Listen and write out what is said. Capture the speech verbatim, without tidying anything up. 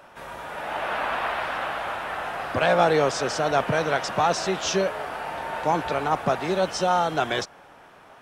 Prevario se sada Predrag Spasić, kontra napad Iraca na mesto.